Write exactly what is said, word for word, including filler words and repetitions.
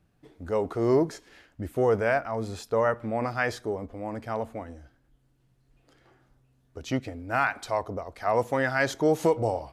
Go Cougs. Before that, I was a star at Pomona High School in Pomona, California. But you cannot talk about California high school football